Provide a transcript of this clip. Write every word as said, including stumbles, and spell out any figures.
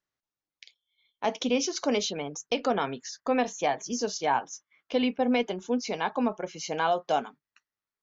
Adquireix els coneixements econòmics, comercials i socials que li permeten funcionar com a professional autònom.